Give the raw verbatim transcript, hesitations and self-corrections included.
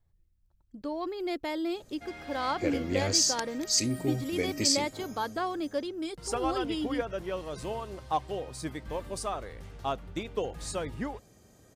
दो म्हीने पैह्लें इक खराब मीटरै दे कारण बिजली दे बिल्लै च बाद्धा होने करी में Sa ngalan ni Kuya Daniel Razon, ako si Victor Cosare at dito sa U